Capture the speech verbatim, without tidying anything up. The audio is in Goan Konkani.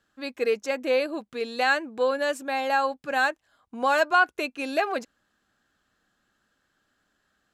विक्रेचें ध्येय हुंपिल्ल्यान बोनस मेळ्ळ्या उपरांत मळबाक तेंकिल्ले म्हजे